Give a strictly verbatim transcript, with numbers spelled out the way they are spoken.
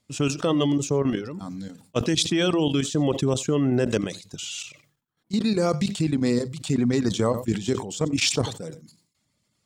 Sözlük anlamını sormuyorum. Anlıyorum. Ateşli yar olduğu için motivasyon ne demektir? İlla bir kelimeye bir kelimeyle cevap verecek olsam iştah derdim.